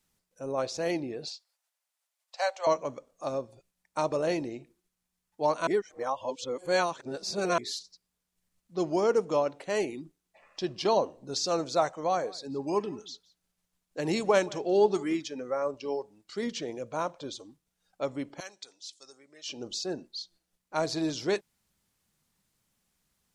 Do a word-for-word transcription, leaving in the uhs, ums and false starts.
and Lysanias, tetrarch of, of Abilene, while the word of God came to John, the son of Zacharias, in the wilderness. And he went to all the region around Jordan, preaching a baptism of repentance for the remission of sins, as it is written